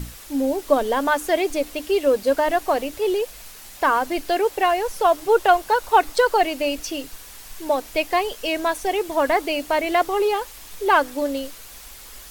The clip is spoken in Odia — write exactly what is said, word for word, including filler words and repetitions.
ମୁଁ ଗଲା ମାସରେ ଯେତିକି ରୋଜଗାର କରିଥିଲି ତା ଭିତରୁ ପ୍ରାୟ ସବୁ ଟଙ୍କା ଖର୍ଚ୍ଚ କରିଦେଇଛି। ମତେ କାଇଁ ଏ ମାସରେ ଭଡ଼ା ଦେଇପାରିଲା ଭଳିଆ ଲାଗୁନି।